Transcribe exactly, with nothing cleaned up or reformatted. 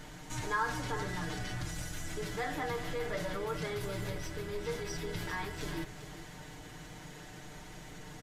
Analysis fundamental is well connected by the roads and roadways to major districts and cities.